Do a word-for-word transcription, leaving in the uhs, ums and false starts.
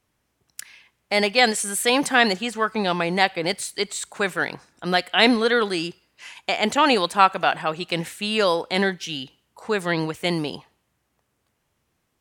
And again, this is the same time that he's working on my neck, and it's it's quivering. I'm like, I'm literally, and Tony will talk about how he can feel energy quivering within me.